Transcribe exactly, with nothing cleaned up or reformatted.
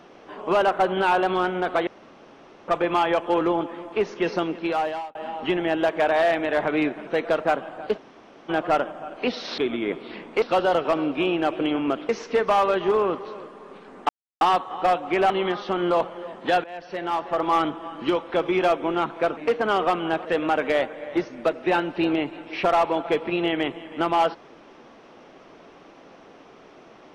वलक़द नअलमु अन्नका यअज़ुक्का बिमा यक़ूलून, इस किस्म की आयात जिनमें अल्लाह कह रहा है मेरे हबीब फिक्र कर, न कर, इसके लिए इस कदर गमगीन अपनी उम्मत, इसके बावजूद आपका गिलानी में सुन लो जब ऐसे नाफरमान जो कबीरा गुनाह कर इतना गम नकते मर गए इस बदयांती में, शराबों के पीने में, नमाज